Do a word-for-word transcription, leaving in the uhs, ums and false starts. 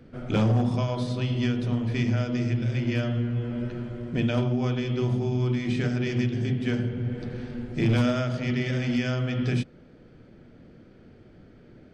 له خاصية في هذه الأيام من أول دخول شهر ذي الحجة إلى آخر أيام التشريق.